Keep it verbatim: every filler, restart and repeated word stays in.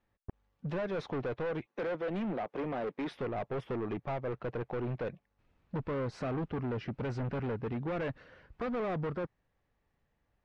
Dragi ascultători, revenim la prima epistolă a apostolului Pavel către Corinteni. După saluturile și prezentările de rigoare, Pavel a abordat